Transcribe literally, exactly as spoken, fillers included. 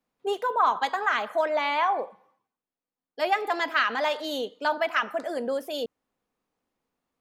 นี่ก็บอกไปตั้งหลายคนแล้วแล้วยังจะมาถามอะไรอีกลองไปถามคนอื่นดูสิ